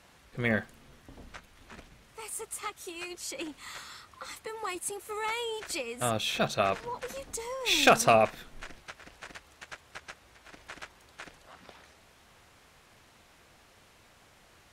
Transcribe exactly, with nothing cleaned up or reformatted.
Come here. There's a Takeuchi. I've been waiting for ages. Oh, shut up. What were you doing? Shut up.